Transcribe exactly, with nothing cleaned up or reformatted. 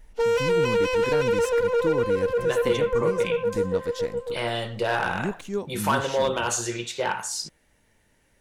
di uno dei più grandi scrittori e artisti giapponesi del Novecento, and uh, you find the molar masses of each gas.